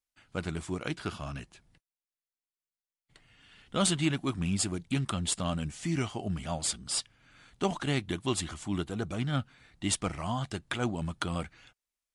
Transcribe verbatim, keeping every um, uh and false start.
wat hulle vooruitgegaan het. Daar is natuurlik ook mense wat een kan staan in vurige omhelsings. Tog kry ek dikwels die gevoel dat hulle byna desperaat klou aan mekaar